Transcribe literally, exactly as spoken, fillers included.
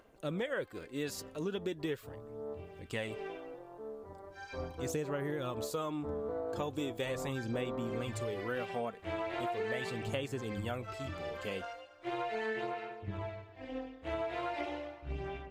America is a little bit different, okay? It says right here, um, some COVID vaccines may be linked to a rare heart inflammation cases in young people, okay?